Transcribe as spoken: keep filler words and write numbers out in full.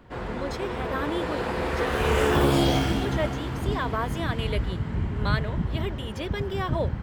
मुझे हैरानी हुई जब मेरे हाउस से कुछ अजीब सी आवाजें आने लगीं, मानो यह डीजे बन गया हो।